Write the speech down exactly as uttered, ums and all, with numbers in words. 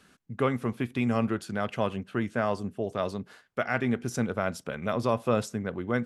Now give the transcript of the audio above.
going from fifteen hundred to now charging three thousand, four thousand, but adding a percent of ad spend. That was our first thing that we went